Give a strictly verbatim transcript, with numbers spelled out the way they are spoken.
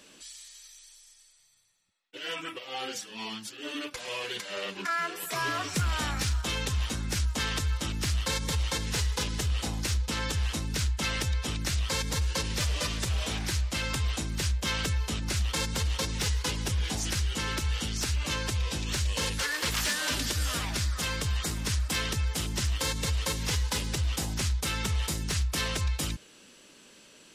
Everybody's going to the party, have a I'm so high.